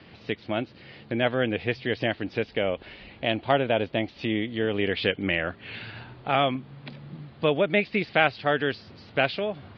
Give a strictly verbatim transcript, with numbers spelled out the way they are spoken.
six months than ever in the history of San Francisco. And part of that is thanks to your leadership, Mayor. Um, but what makes these fast chargers special